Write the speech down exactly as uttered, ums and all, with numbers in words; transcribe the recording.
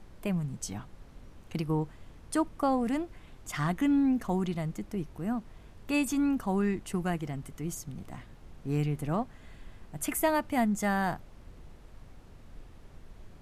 때문이지요. 그리고 쪽거울은 작은 거울이란 뜻도 있고요. 깨진 거울 조각이란 뜻도 있습니다. 예를 들어 책상 앞에 앉아